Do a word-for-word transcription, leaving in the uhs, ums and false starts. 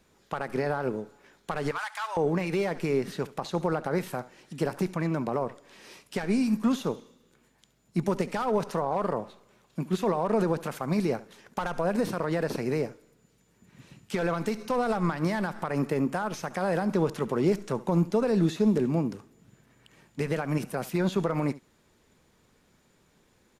para crear algo, para llevar a cabo una idea que se os pasó por la cabeza y que la estáis poniendo en valor, que habéis incluso hipotecado vuestros ahorros, incluso los ahorros de vuestra familia, para poder desarrollar esa idea. Que os levantéis todas las mañanas para intentar sacar adelante vuestro proyecto con toda la ilusión del mundo. Desde la administración supramunicipal